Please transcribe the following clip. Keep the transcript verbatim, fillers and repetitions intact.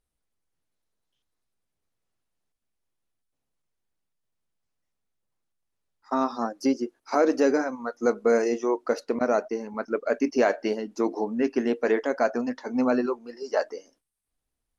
हाँ हाँ जी जी, हर जगह मतलब अ, ये जो कस्टमर आते हैं, मतलब अतिथि आते हैं, जो घूमने के लिए पर्यटक आते हैं, उन्हें ठगने वाले लोग मिल ही जाते हैं।